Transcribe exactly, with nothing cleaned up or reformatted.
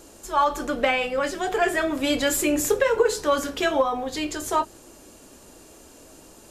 Pessoal, tudo bem? Hoje eu vou trazer um vídeo assim super gostoso que eu amo. Gente, eu sou